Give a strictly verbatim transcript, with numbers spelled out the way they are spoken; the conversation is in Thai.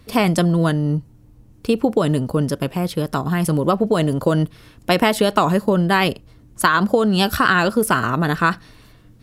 แทนจำนวนที่ผู้ป่วยหนึ่งคนจะไปแพร่เชื้อต่อให้สมมติว่าผู้ป่วยหนึ่งคนไปแพร่เชื้อต่อให้คนได้สามคนเงี้ยค่า R ก็คือสามอ่ะนะคะ